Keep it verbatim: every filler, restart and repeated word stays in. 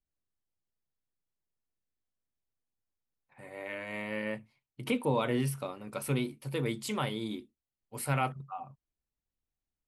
へえ。結構あれですか？なんかそれ、例えばいちまいお皿とか